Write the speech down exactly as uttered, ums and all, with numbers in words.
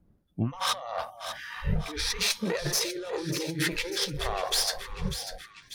Macher, Geschichten-Erzähler und Gamification-Papst.